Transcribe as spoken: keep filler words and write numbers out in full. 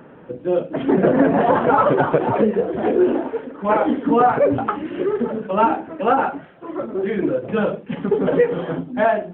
Clap, clap, clap, clap. Do the duck.